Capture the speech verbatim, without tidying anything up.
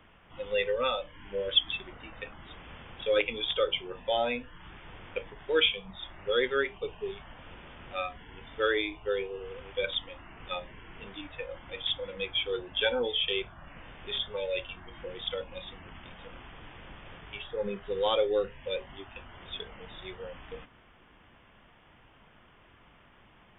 and later on, more specific details. So I can just start to refine the proportions very, very quickly um, with very, very little investment um, in detail. I just want to make sure the general shape is to my liking before I start messing with detail. He still needs a lot of work, but you can certainly see where I'm going.